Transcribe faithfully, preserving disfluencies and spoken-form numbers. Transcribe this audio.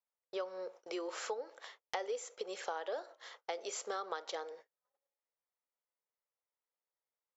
Yong Liu Fung, Alice Pennefather, and Ismail Marjan.